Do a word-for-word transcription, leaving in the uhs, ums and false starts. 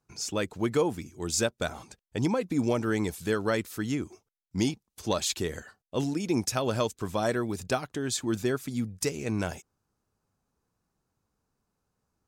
like Wegovy or Zepbound, and you might be wondering if they're right for you. Meet PlushCare, a leading telehealth provider with doctors who are there for you day and night.